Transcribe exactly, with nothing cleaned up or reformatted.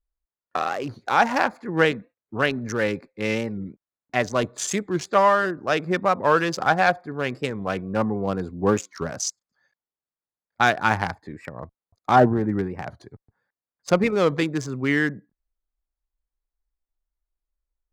I I have to rank rank Drake in as, like, superstar, like, hip-hop artist, I have to rank him, like, number one as worst dressed. I I have to, Sean. I really, really have to. Some people are gonna think this is weird.